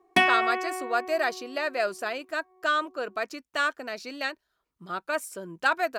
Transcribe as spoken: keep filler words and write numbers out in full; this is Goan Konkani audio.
कामाचे सुवातेर आशिल्ल्या वेवसायिकांक काम करपाची तांक नाशिल्ल्यान म्हाका संताप येता.